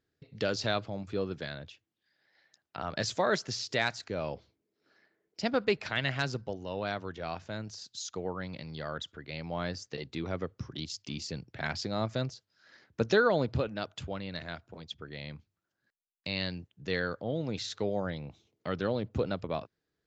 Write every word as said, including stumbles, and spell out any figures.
does have home field advantage. Um, as far as the stats go, Tampa Bay kind of has a below average offense, scoring and yards per game wise. They do have a pretty decent passing offense, but they're only putting up twenty and a half points per game. And they're only scoring, or they're only putting up about